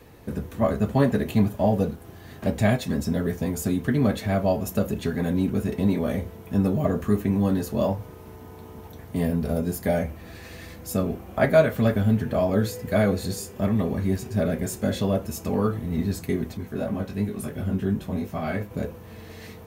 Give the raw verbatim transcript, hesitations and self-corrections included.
At the pro the point that it came with all the attachments and everything, so you pretty much have all the stuff that you're going to need with it anyway, and the waterproofing one as well, and uh, this guy. So I got it for like a hundred dollars. The guy was just, I don't know what, he had like a special at the store, and he just gave it to me for that much. I think it was like a hundred twenty-five, but